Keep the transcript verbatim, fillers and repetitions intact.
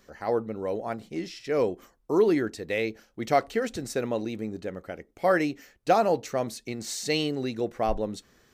for Howard Monroe on his show earlier today. We talked Kyrsten Sinema leaving the Democratic Party, Donald Trump's insane legal problems,